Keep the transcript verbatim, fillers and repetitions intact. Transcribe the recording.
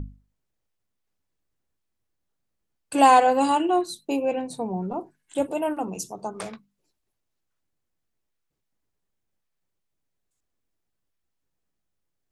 Claro, dejarlos vivir en su mundo. Yo opino lo mismo también.